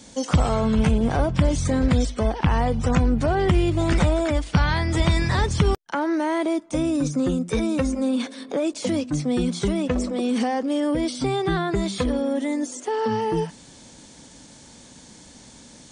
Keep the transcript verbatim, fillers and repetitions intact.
Call me a pessimist, but I don't believe in it. Finding a truth. I'm mad at Disney, Disney. They tricked me, tricked me. Had me wishing on a shooting star.